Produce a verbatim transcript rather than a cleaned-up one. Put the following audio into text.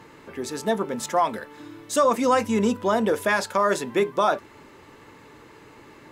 has never been stronger. So if you like the unique blend of fast cars and big butts,